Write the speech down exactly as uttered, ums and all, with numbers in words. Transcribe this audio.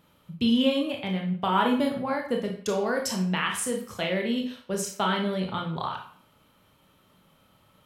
being and embodiment work that the door to massive clarity was finally unlocked.